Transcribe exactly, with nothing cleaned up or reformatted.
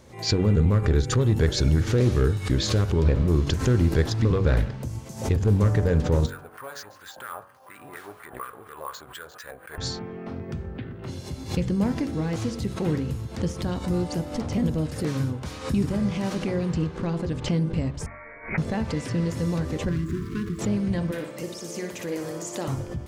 So when the market is twenty pips in your favor, your stop will have moved to thirty pips below that. If the market then falls and the price holds the stop, the E A will give you a loss of just ten pips. If the market rises to forty, the stop moves up to ten above zero. You then have a guaranteed profit of ten pips. In fact, as soon as the market rises by the same number of pips as your trailing stop,